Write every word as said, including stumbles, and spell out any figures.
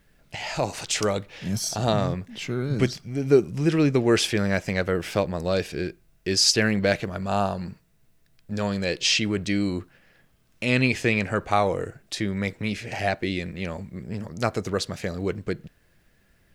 hell of a drug. Yes, um, it sure is. But the, the literally the worst feeling I think I've ever felt in my life is, is staring back at my mom, knowing that she would do anything in her power to make me happy, and you know, you know, not that the rest of my family wouldn't, but